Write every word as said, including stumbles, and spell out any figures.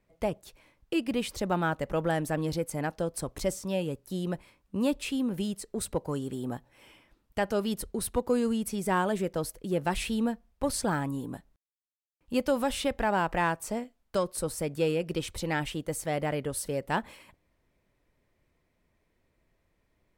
teď, i když třeba máte problém zaměřit se na to, co přesně je tím něčím víc uspokojivým. Tato víc uspokojující záležitost je vaším posláním. Je to vaše pravá práce, to, co se děje, když přinášíte své dary do světa,